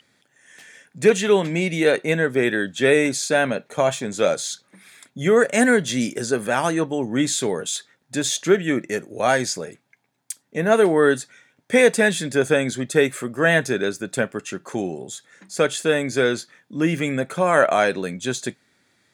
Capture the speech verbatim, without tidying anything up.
Digital media innovator Jay Samit cautions us, "Your energy is a valuable resource. Distribute it wisely." In other words, pay attention to things we take for granted as the temperature cools, such things as leaving the car idling just to